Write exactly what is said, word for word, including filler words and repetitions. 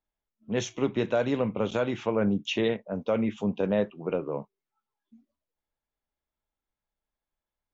N'és propietari l'empresari felanitxer Antoni Fontanet Obrador.